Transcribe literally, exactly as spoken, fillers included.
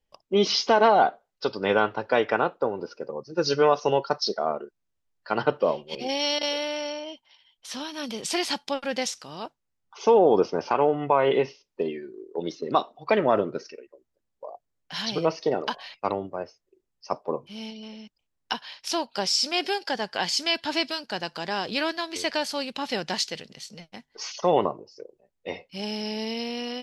にしたら、ちょっと値段高いかなって思うんですけど、全然自分はその価値があるかなとは思い。へえ、そうなんです。それ札幌ですか？そうですね、サロンバイ S っていうお店。まあ、他にもあるんですけど、いろんなとこは。自分がはい。好きなのあ、は、サロンバイ S っていう札幌の。へえ。あ、そうか、締め文化だから、あ締めパフェ文化だから、いろんなお店えがそういうパフェを出してるんですね。そうなんですよね。え、へえ。